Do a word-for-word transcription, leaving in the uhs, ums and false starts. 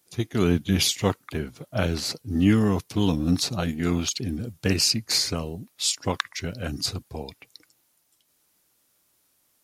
Particularly destructive as neurofilaments are used in basic cell structure and support.